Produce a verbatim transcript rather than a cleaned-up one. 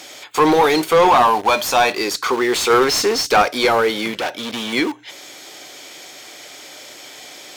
For more info, our website is career services dot e r a u dot e d u.